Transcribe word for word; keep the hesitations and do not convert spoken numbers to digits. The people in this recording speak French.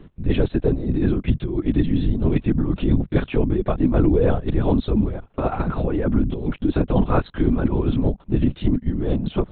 Déjà cette année, des hôpitaux et des usines ont été bloqués ou perturbés par des malwares et des ransomware. Pas incroyable donc de s'attendre à ce que malheureusement des victimes humaines soient